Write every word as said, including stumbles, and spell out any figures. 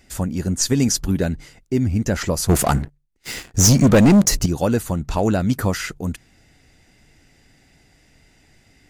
von ihren Zwillingsbrüdern im Hinterschlosshof an. Sie übernimmt die Rolle von Paula Mikosch und